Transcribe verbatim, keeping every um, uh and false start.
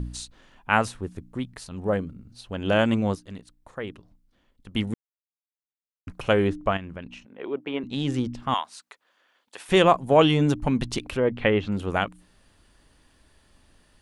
as with the Greeks and Romans, when learning was in its cradle, to be clothed by invention. It would be an easy task to fill up volumes upon particular occasions without